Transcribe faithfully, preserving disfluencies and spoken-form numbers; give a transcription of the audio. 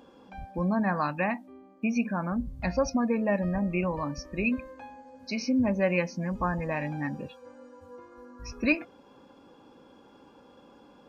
Bundan əlavə, fizikanın əsas modellərindən biri olan string, cisim nəzəriyyəsinin banilərindəndir. String